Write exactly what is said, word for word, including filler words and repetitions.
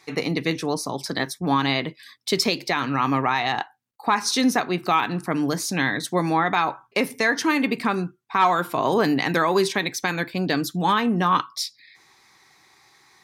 the individual sultanates wanted to take down Rama Raya. Questions that we've gotten from listeners were more about if they're trying to become powerful and, and they're always trying to expand their kingdoms, why not